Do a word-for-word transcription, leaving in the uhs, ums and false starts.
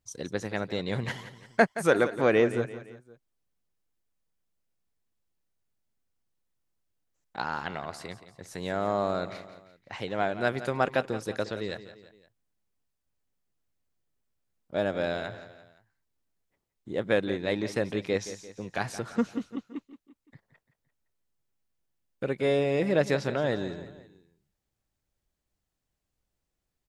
El P S G no tiene ni una. Solo por eso. Ah, no, sí. El señor. Ay, no, me- ¿no has visto Marca Tunes de casualidad? Bueno, pero. Ya, pero ahí Luis Enrique es un caso. Porque es gracioso, ¿no? El.